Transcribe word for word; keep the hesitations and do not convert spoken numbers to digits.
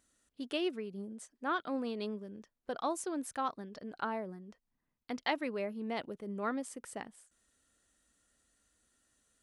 He gave readings, not only in England, but also in Scotland and Ireland, and everywhere he met with enormous success.